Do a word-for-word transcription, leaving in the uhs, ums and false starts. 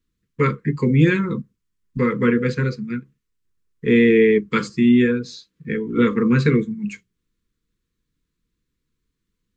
Va- comida va- varias veces a la semana. Eh, pastillas, eh, la farmacia lo uso mucho.